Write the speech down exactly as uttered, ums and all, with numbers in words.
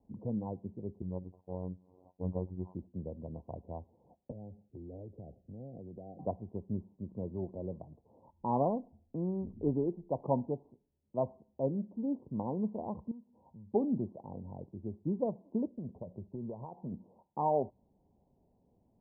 Die können halt nicht ihre Kinder betreuen und solche Geschichten werden dann noch weiter erläutert. Ne? Also da, das ist jetzt nicht, nicht mehr so relevant. Aber mh, ihr seht, da kommt jetzt was endlich meines Erachtens bundeseinheitliches. Dieser Flickenteppich, den wir hatten auf